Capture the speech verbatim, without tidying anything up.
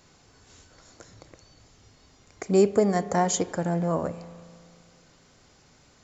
Клипы Наташи Королевой.